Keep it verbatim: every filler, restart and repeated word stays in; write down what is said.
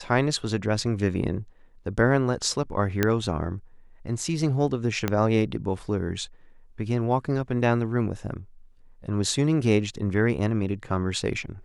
Tynus was addressing Vivian, the Baron let slip our hero's arm, and seizing hold of the Chevalier de Beaufleurs, began walking up and down the room with him, and was soon engaged in very animated conversation.